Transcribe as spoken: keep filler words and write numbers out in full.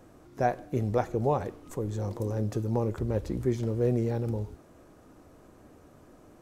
that in black and white, for example, and to the monochromatic vision of any animal.